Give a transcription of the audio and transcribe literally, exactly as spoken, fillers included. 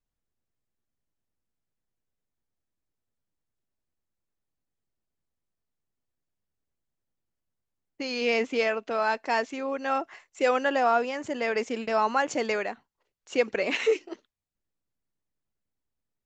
Sí, es cierto. Acá si uno, si a uno le va bien, celebre. Si le va mal, celebra. Siempre.